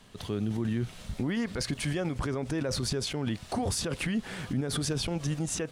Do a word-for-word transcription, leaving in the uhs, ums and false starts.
Notre nouveau lieu. Oui, parce que tu viens nous présenter l'association Les Courts Circuits, une association d'initiative